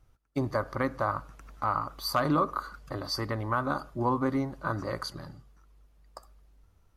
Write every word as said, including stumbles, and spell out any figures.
Interpreta a Psylocke en la serie animada Wolverine and the X-Men.